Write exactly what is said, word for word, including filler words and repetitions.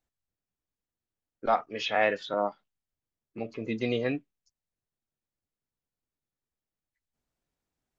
لا مش عارف صراحة. ممكن تديني هند؟